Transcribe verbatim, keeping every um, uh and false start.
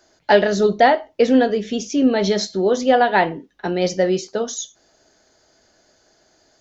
El resultat és un edifici majestuós i elegant, a més de vistós.